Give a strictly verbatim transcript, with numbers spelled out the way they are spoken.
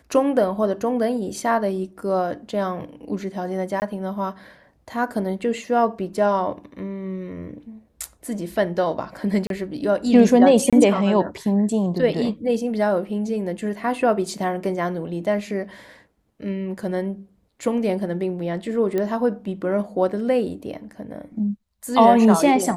中等或者中等以下的一个这样物质条件的家庭的话，他可能就需要比较嗯自己奋斗吧，可能就是要毅力，就是说内心得很有拼劲，对不对？对，内心比较有拼劲的，就是他需要比其他人更加努力，但是嗯，可能终点可能并不一样，就是我觉得他会比别人活得累一点，可能资源少一点。哦，你现在想